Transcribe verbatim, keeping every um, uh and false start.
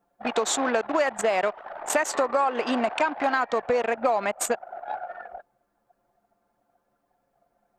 sul due a zero, sesto gol in campionato per Gomez.